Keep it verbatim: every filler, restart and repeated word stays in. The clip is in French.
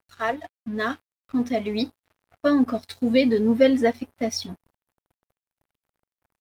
central n'a, quant à lui, pas encore trouvé de nouvelles affectations.